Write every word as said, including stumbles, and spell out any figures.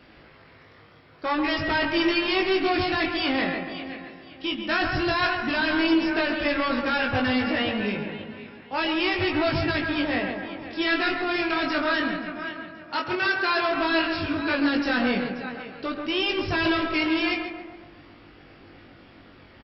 Congress party ने ये भी घोषणा की है कि दस लाख ग्रामीण स्तर पर रोजगार बनाए जाएंगे और ये भी घोषणा की है कि अगर कोई नौजवान अपना कारोबार शुरू करना चाहे तो तीन सालों के लिए